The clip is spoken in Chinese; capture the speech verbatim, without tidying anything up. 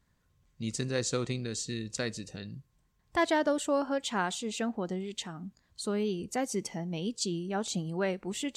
你正在收听的是在紫藤。大家都说喝茶是生活的日常，所以在紫藤每一集邀请一位不是